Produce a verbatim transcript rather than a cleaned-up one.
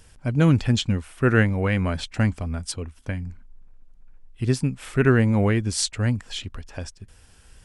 I've no intention of frittering away my strength on that sort of thing. It isn't frittering away the strength, she protested.